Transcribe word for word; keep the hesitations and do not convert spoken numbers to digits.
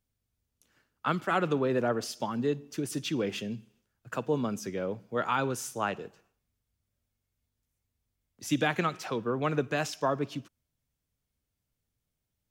I'm proud of the way that I responded to a situation a couple of months ago where I was slighted. You see, back in October, one of the best barbecue